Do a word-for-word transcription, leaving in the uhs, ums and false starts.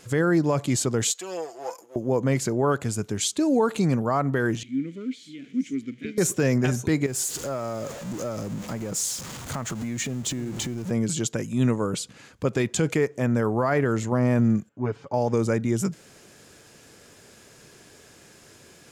very lucky. So they're still, what makes it work is that they're still working in Roddenberry's universe, yeah. which was the biggest thing, his biggest, uh, uh, I guess, contribution to, to the thing is just that universe. But they took it and their writers ran with all those ideas that